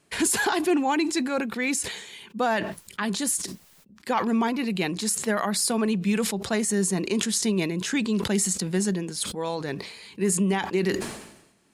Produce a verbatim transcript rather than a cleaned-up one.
because I've been wanting to go to Greece, but I just got reminded again, just there are so many beautiful places and interesting and intriguing places to visit in this world. And it is now, it is,